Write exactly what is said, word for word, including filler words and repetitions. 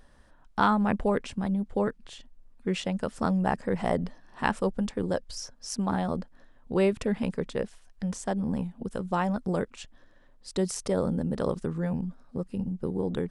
Ah, my porch, my new porch. Grushenka flung back her head, half opened her lips, smiled, waved her handkerchief, and suddenly, with a violent lurch, stood still in the middle of the room, looking bewildered.